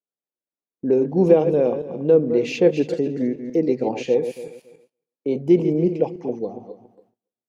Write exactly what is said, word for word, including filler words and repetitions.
Le gouverneur nomme les chefs de tribu et les grands chefs, et délimite leurs pouvoirs.